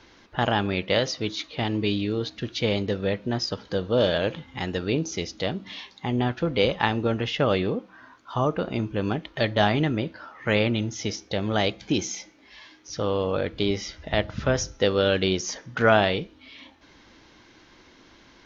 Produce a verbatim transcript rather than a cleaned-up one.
parameters which can be used to change the wetness of the world and the wind system. And now today I'm going to show you how to implement a dynamic raining system like this. So it is, at first the world is dry,